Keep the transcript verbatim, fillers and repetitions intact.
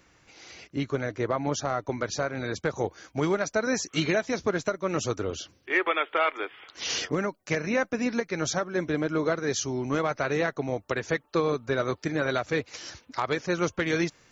y con el que vamos a conversar en El Espejo. Muy buenas tardes y gracias por estar con nosotros. Sí, buenas tardes. Bueno, querría pedirle que nos hable en primer lugar de su nueva tarea como prefecto de la doctrina de la fe. A veces los periodistas